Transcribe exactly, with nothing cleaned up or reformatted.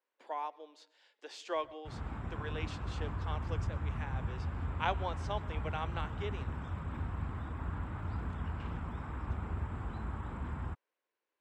problems, the struggles, the relationship conflicts that we have is, I want something, but I'm not getting it.